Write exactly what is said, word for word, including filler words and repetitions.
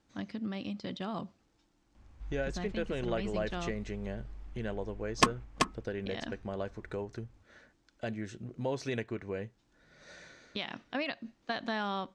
I couldn't make it into a job. Yeah, it's been definitely like life-changing uh, in a lot of ways uh, that I didn't yeah. expect my life would go to, and usually mostly in a good way. Yeah, I mean, that there are